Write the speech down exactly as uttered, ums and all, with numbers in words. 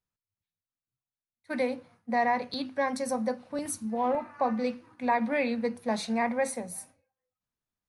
Today, there are eight branches of the Queensborough Public Library with Flushing addresses.